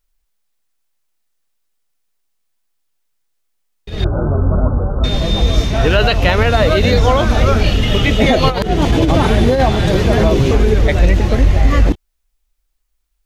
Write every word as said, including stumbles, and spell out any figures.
যেটা ক্যামেরা এদিকে করো, ওদিক থেকে করো। এক মিনিট করে